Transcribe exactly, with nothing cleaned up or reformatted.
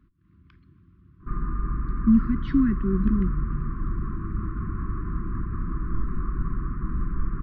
Не хочу эту игру.